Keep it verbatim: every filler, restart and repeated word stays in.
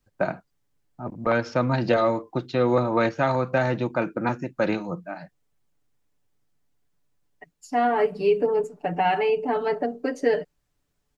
ता- अब समझ जाओ, कुछ वह वैसा होता है जो कल्पना से परे होता है। अच्छा, ये तो मुझे पता नहीं था। मतलब कुछ